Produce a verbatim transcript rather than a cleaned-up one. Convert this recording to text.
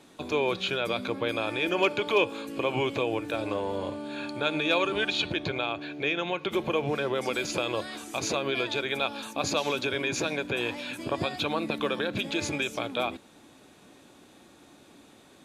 వచ్చిన రాకపోయినా నేను మట్టుకు ప్రభువుతో ఉంటాను. నన్ను ఎవరు విడిచిపెట్టినా నేను మట్టుకు ప్రభువునే వెంబడిస్తాను. అస్సామీలో జరిగిన అస్సాంలో జరిగిన ఈ సంగతి ప్రపంచమంతా కూడా వ్యాపించేసింది ఈ పాట.